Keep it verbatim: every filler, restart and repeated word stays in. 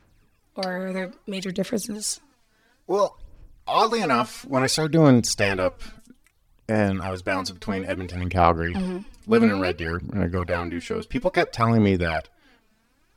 Or are there major differences? Well, oddly enough, when I started doing stand-up and I was bouncing between Edmonton and Calgary, mm-hmm. living mm-hmm. in Red Deer, and I go down and do shows, people kept telling me that